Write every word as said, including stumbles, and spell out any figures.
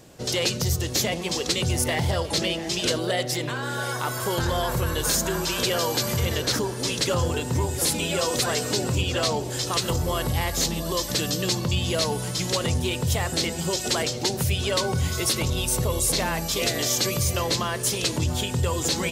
Jay just to check in with niggas that help make me a legend. I pull off from the studio, in the coupe we go, the group C Os like who he though? I'm the one actually look the new Neo. You wanna get Captain Hook like Rufio? It's the East Coast Sky King, the streets know my team, we keep those rings.